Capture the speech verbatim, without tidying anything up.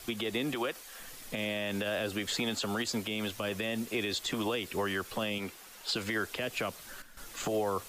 we get into it. And uh, as we've seen in some recent games, by then it is too late, or you're playing severe catch-up for